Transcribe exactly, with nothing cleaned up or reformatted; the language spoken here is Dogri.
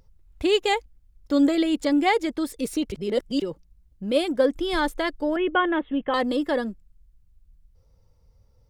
ठीक ऐ, तुं'दे लेई चंगा ऐ जे तुस इस्सी ढीले रक्खी ओड़ो। में गलतियें आस्तै कोई ब्हान्ना स्वीकार नेईं करङ।